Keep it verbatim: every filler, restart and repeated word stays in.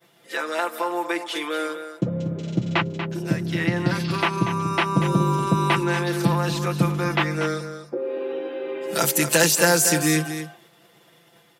جمع حرفامو بکیمم انقدر گریه نکن، نمیخوام عشقاتو ببینم. رفتی تش ترسیدی